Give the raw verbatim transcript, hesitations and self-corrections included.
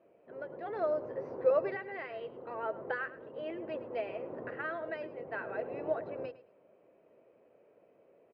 McDonald's strawberry lemonades are back in business. How amazing is that, right? If you've been watching me